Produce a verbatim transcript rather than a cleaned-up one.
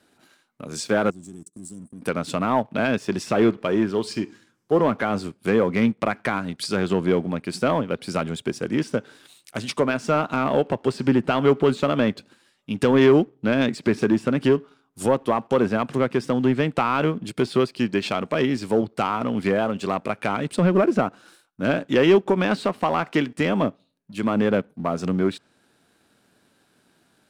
nas esferas do direito cruzando com o internacional, né? Se ele saiu do país ou se, por um acaso, veio alguém para cá e precisa resolver alguma questão e vai precisar de um especialista, a gente começa a opa, possibilitar o meu posicionamento. Então eu, né, especialista naquilo, vou atuar, por exemplo, com a questão do inventário de pessoas que deixaram o país e voltaram, vieram de lá para cá e precisam regularizar, né? E aí eu começo a falar aquele tema de maneira, com base no meu